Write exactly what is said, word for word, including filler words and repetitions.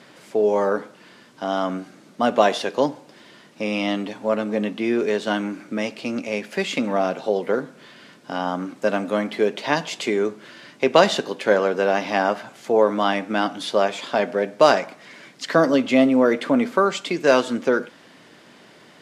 for um, my bicycle. And what I'm going to do is I'm making a fishing rod holder um, that I'm going to attach to a bicycle trailer that I have for my mountain slash hybrid bike. It's currently January twenty-first, two thousand thirteen.